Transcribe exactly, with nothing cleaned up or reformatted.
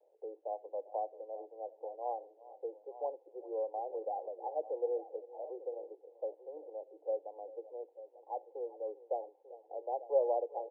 based off of our posture and everything that's going on. So just wanted to give you a reminder that, like, I had to literally take everything and just start changing it because I'm like, this makes absolutely no sense. And that's where a lot of times